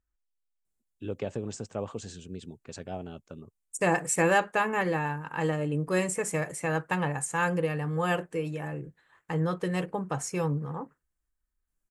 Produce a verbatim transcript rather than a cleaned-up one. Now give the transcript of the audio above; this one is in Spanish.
lo que hace con estos trabajos es eso mismo, que se acaban adaptando. Se, se adaptan a la, a la delincuencia, se, se adaptan a la sangre, a la muerte y al, al no tener compasión, ¿no?